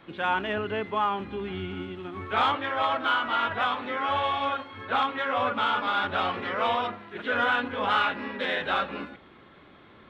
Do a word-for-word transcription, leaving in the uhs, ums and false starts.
John Hildy bound to heal. Down the road, mama, down the road. Down the road, mama, down the road. The children to harden their dozen.